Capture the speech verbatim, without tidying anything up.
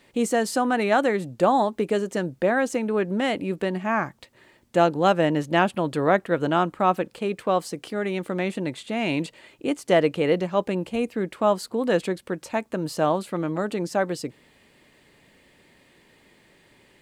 He says so many others don't because it's embarrassing to admit you've been hacked. Doug Levin is national director of the nonprofit K twelve Security Information Exchange. It's dedicated to helping K through twelve school districts protect themselves from emerging cybersecurity.